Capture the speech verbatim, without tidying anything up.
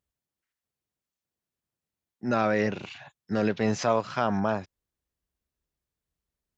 A ver, no lo he pensado jamás.